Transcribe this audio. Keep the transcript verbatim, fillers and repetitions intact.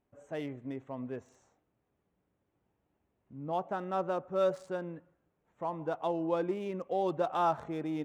saved me from this. Not another person from the awwaleen or the akhirin